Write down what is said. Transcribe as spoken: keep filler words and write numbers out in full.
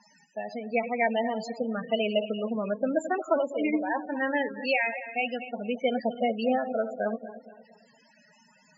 فعشان دي حاجه عملها مشاكل مع خالي الله كلهم مثلا. بس انا خلاص يعني عارفه ان انا دي حاجه صاحبتي انا خدتها بيها خلاص.